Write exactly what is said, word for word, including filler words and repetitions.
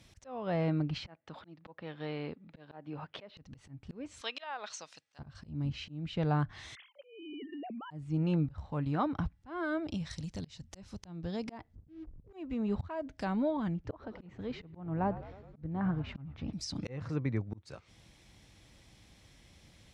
בתור מגישת תוכנית בוקר ברדיו הקשת בסנט לואיס, רגילה לחשוף את החיים האישיים שלה מאזינים בכל יום. הפעם היא החליטה לשתף אותם ברגע במיוחד, כאמור, הניתוח הקיסרי שבו נולד בנה הראשון ג'יימסון. איך זה בדיוק בוצע?